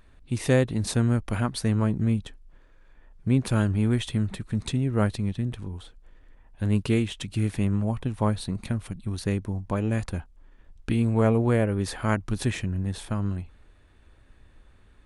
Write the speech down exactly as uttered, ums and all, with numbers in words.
He said in summer perhaps they might meet. Meantime he wished him to continue writing at intervals, and engaged to give him what advice and comfort he was able by letter, being well aware of his hard position in his family.